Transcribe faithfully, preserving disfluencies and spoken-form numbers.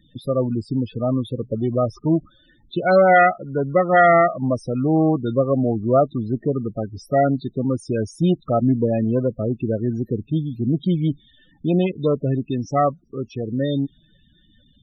سره ولسي مشرانو سره په دې بحث کوو چې د دغه مسلو د دغه موضوعاتو ذکر د پاکستان چې کومه سیاسي قامي بیانیه ده په هغې کې د هغې ذکر کېږي که نه کېږي. یعنې د تحریک انصاف چیرمین